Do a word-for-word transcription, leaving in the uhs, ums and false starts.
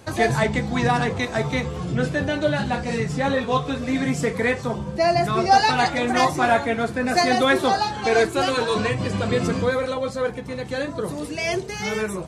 Que hay que cuidar, hay que, hay que, no estén dando la, la credencial, el voto es libre y secreto. Se les no, pidió para la que no, para que no estén haciendo eso. Pero esto es lo de los lentes también. ¿Se puede ver la bolsa a ver qué tiene aquí adentro? Sus lentes. A verlo.